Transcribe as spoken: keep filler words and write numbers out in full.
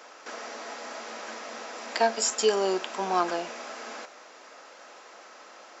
как сделают бумагой